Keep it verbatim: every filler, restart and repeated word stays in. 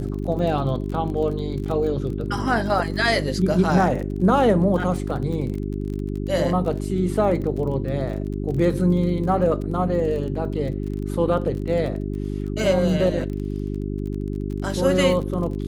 米あの田んぼに田植えをするときあ、はにいはい、苗ですか、いいはい。苗苗もな確かにこうなんえか小さいところでこう別に苗苗だけ育ててえ、ほんでええあ、そそれれをで、その